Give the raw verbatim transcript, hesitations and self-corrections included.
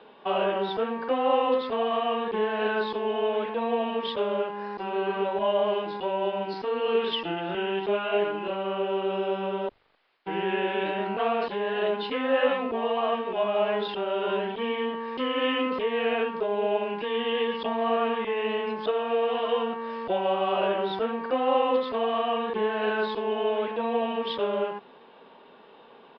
安身高唱耶稣永生，死亡从此是真的。愿那千千万万声音惊天动地传云振，欢声高唱耶稣永生。